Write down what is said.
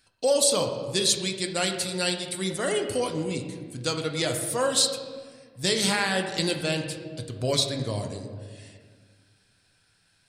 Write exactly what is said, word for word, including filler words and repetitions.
Also, this week in nineteen ninety-three, very important week for W W F. First, they had an event at the Boston Garden.